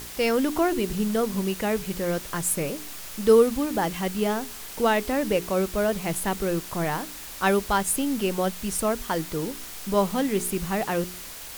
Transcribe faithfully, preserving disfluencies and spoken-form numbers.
তেওঁলোকৰ বিভিন্ন ভূমিকাৰ ভিতৰত আছে দৌৰবোৰ বাধা দিয়া, কোৱাৰ্টাৰবেকৰ ওপৰত হেঁচা প্ৰয়োগ কৰা আৰু পাছিং গেমত পিছৰ ফালটো, বহল ৰিচিভাৰ আৰু